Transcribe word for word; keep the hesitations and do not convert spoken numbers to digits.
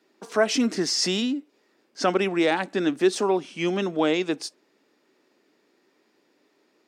refreshing to see somebody react in a visceral human way that's